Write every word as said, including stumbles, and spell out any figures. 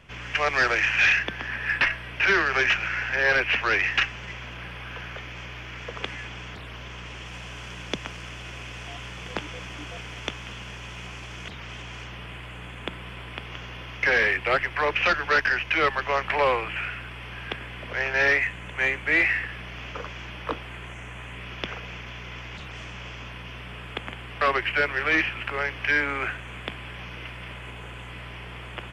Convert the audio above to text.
One release. Two releases, and it's free. Okay, docking probe circuit breakers, two of them are going closed. Main A, main B. Probe extend release is going to